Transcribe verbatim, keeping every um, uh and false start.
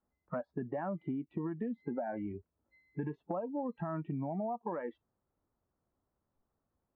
Press the down key to reduce the value. The display will return to normal operation.